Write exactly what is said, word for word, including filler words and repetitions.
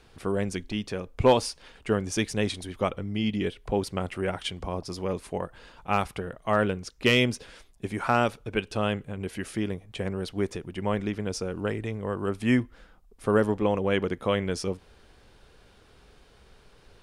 forensic detail. Plus, during the Six Nations, we've got immediate post-match reaction pods as well for after Ireland's games. If you have a bit of time and if you're feeling generous with it, would you mind leaving us a rating or a review? Forever blown away by the kindness of